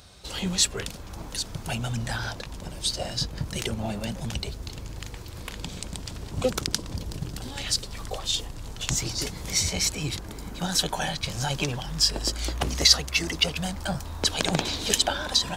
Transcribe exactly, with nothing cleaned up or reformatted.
Why are you whispering? Because my mum and dad went upstairs. They don't know I went on the date. Good. I'm not asking you a question. See, this is it, Steve. You answer questions, I give you answers. This like purely judgmental. That's why I don't. You're as bad as her.